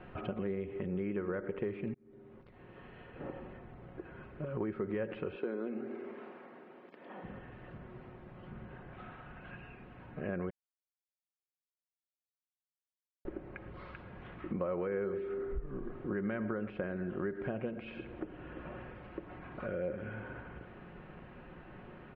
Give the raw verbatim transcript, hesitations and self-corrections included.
Constantly in need of repetition. Uh, we forget so soon. And we, by way of remembrance and repentance, uh,